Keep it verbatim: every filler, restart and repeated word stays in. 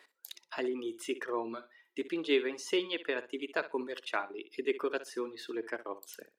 Agli inizi Chrome dipingeva insegne per attività commerciali e decorazioni sulle carrozze.